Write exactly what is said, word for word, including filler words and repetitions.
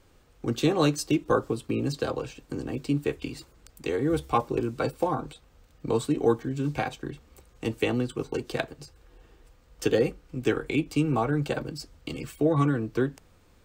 When Channel Lake State Park was being established in the nineteen fifties, the area was populated by farms, mostly orchards and pastures, and families with lake cabins. Today, there are eighteen modern cabins in a four hundred thirteen